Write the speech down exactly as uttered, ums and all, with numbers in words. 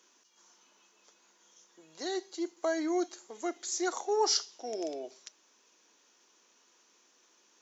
Дети поют в психушку.